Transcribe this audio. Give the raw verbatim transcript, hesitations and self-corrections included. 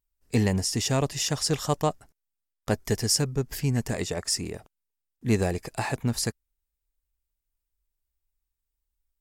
إلا أن استشارة الشخص الخطأ قد تتسبب في نتائج عكسية. لذلك أحط نفسك